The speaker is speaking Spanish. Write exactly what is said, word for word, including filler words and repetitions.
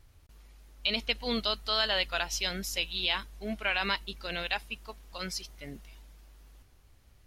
En este punto toda la decoración seguía un programa iconográfico consistente.